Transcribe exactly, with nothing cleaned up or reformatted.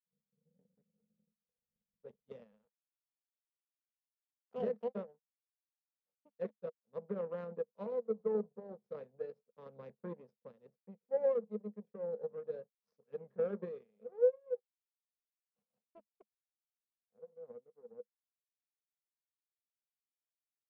But yeah. Next time, next time, I'm going to round up all the gold bolts I missed on my previous planets before giving control over to Slim Kirby. I don't know. I never